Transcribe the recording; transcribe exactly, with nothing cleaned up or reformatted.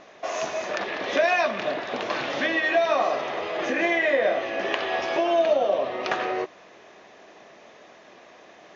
Fem, fyra, tre, två.